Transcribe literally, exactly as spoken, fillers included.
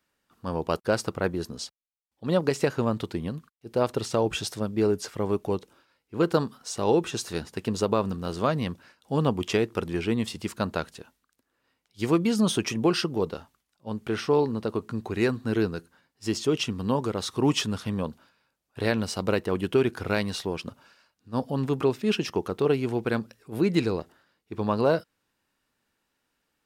моего подкаста про бизнес. У меня в гостях Иван Тутынин, это автор сообщества «Белый цифровой код». И в этом сообществе с таким забавным названием он обучает продвижению в сети ВКонтакте. Его бизнесу чуть больше года. Он пришел на такой конкурентный рынок. Здесь очень много раскрученных имен. Реально собрать аудиторию крайне сложно. Но он выбрал фишечку, которая его прям выделила и помогла